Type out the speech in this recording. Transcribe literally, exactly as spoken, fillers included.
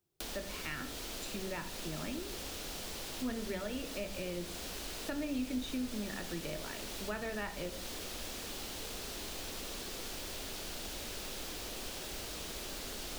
the path to that feeling, when really it is something you can choose in your everyday life, whether that is